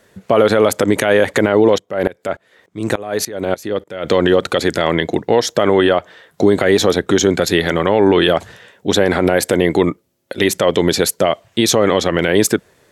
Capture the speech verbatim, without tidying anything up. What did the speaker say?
paljon sellaista, mikä ei ehkä näy ulospäin, että minkälaisia nämä sijoittajat on, jotka sitä on niin kuin ostanut ja kuinka iso se kysyntä siihen on ollut. Ja useinhan näistä niin kuin listautumisesta isoin osa menee instituutioon.